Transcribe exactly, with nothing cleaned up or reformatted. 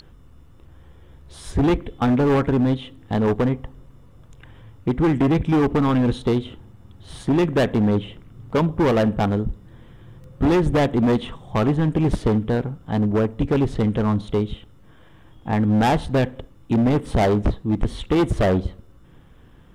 Select underwater image and open it. It will directly open on your stage. Select that image, come to Align panel, place that image horizontally center and vertically center on stage, and match that image size with the stage size.